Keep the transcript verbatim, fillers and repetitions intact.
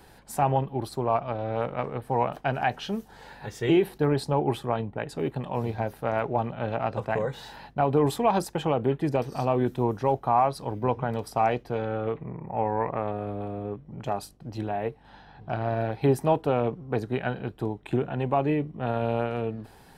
summon Ursula uh, for an action. I see. If there is no Ursula in play, so you can only have uh, one uh, at a time. Of course. Now the Ursula has special abilities that allow you to draw cards or block line of sight uh, or uh, just delay. Uh, he is not uh, basically uh, to kill anybody. Uh,